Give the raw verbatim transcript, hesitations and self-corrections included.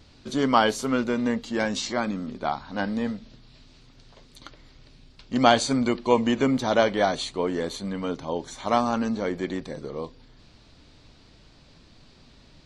주의 말씀을 듣는 귀한 시간입니다. 하나님, 이 말씀 듣고 믿음 자라게 하시고 예수님을 더욱 사랑하는 저희들이 되도록